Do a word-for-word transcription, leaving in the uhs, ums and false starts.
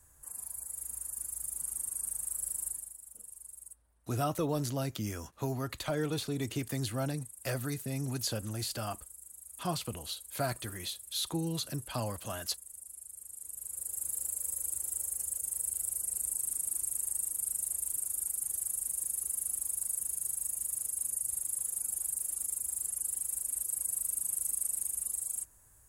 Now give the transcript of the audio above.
Without the ones like you, who work tirelessly to keep things running, everything would suddenly stop. Hospitals, factories, schools, and power plants.